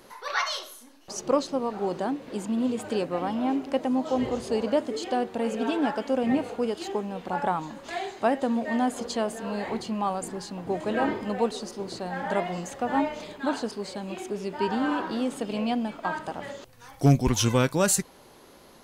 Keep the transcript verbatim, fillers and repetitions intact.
С прошлого года изменились требования к этому конкурсу, и ребята читают произведения, которые не входят в школьную программу. Поэтому у нас сейчас мы очень мало слышим Гоголя, но больше слушаем Драгунского, больше слушаем Экзюпери и современных авторов. Конкурс «Живая классика»